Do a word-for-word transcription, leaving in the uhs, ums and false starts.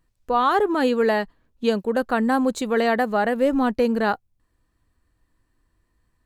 பாரும்மா இவள, என் கூட கண்ணாமூச்சி விளையாட வரவே மாட்டேங்கறா.